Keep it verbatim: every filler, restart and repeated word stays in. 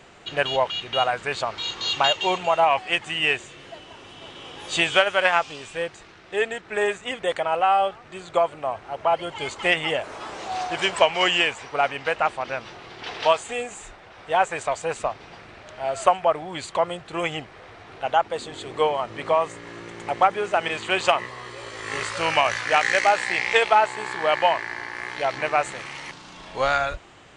network, the dualization. My own mother of eighty years, she's very, very happy. He said, any place, if they can allow this governor, Akpabio, to stay here, even for more years, it would have been better for them. But since he has a successor, uh, somebody who is coming through him, that that person should go on, because Akpabio's administration is too much. We have never seen, ever since we were born, we have never seen. Well,